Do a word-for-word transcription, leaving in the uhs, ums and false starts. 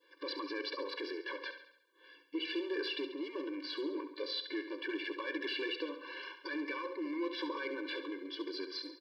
was man selbst ausgesät hat. Ich finde, es steht niemandem zu, und das gilt natürlich für beide Geschlechter, einen Garten nur zum eigenen Vergnügen zu besitzen.